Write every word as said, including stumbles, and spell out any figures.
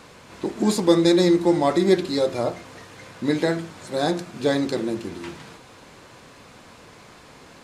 तो उस बंदे ने इनको मोटिवेट किया था मिलिटेंट रैंक ज्वाइन करने के लिए।